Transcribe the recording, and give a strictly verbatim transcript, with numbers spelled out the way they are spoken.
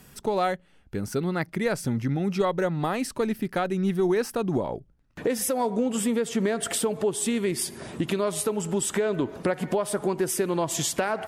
escolar, pensando na criação de mão de obra mais qualificada em nível estadual. Esses são alguns dos investimentos que são possíveis e que nós estamos buscando para que possa acontecer no nosso estado.